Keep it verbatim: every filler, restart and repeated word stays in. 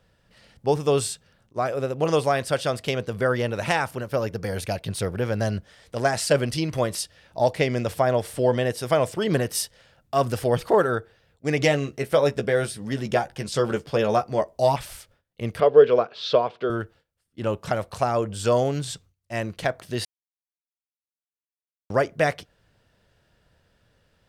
Both of those, one of those Lions touchdowns came at the very end of the half when it felt like the Bears got conservative. And then the last seventeen points all came in the final four minutes, the final three minutes of the fourth quarter, when again, it felt like the Bears really got conservative, played a lot more off in coverage, a lot softer, you know, kind of cloud zones, and kept this right back